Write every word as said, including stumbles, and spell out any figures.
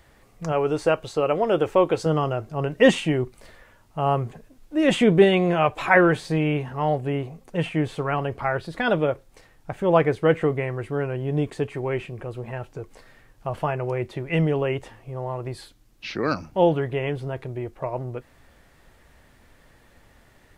uh, with this episode. I wanted to focus in on a on an issue. Um, the issue being uh, piracy, all the issues surrounding piracy. It's kind of a, I feel like as retro gamers, we're in a unique situation because we have to uh, find a way to emulate, you know, a lot of these sure. older games, and that can be a problem. But